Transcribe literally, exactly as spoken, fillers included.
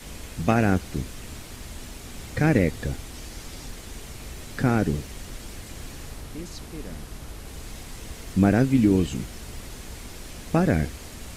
barato, careca, caro, esperar, maravilhoso, parar.